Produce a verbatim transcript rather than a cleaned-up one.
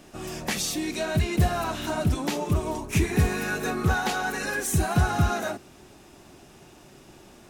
그 시간이 다하도록 그대만을 사랑